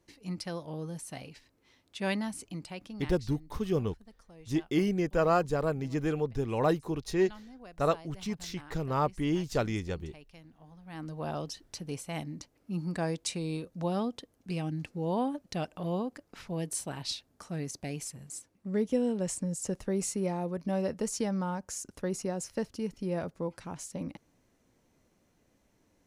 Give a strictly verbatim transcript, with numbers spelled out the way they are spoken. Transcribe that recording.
until all are safe. এটা দুঃখজনক যে এই নেতারা যারা নিজেদের মধ্যে লড়াই করছে তারা উচিত শিক্ষা না পেয়েই চালিয়ে যাবে। You can go to world beyond war dot org forward slash closed bases. Regular listeners to three C R would know that this year marks three C R's fiftieth year of broadcasting.